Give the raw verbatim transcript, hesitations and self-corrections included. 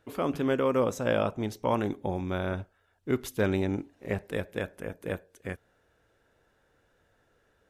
Fram till mig då och då säger jag att min spaning om eh, uppställningen ett ett ett ett ett ett